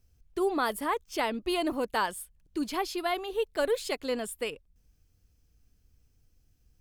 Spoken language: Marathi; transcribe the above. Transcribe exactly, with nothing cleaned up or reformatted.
तू माझा चॅम्पियन होतास! तुझ्याशिवाय मी हे करूच शकले नसते.